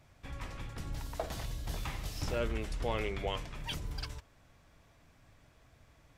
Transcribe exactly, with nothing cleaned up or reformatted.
seven twenty-one.